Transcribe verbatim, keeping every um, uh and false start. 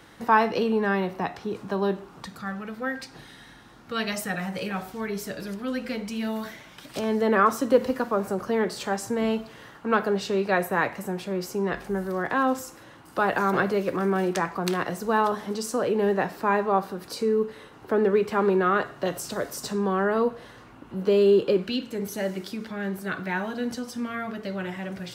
five eighty-nine if that P the load to card would have worked. But like I said, I had the eight off forty, so it was a really good deal. And then I also did pick up on some clearance Tresemme. I'm not going to show you guys that because I'm sure you've seen that from everywhere else. But um, I did get my money back on that as well. And just to let you know that five off of two from the Retail Me Not that starts tomorrow, they it beeped and said the coupon's not valid until tomorrow, but they went ahead and pushed